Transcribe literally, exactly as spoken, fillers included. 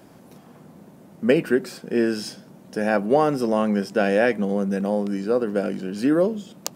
matrix is to have ones along this diagonal, and then all of these other values are zeros.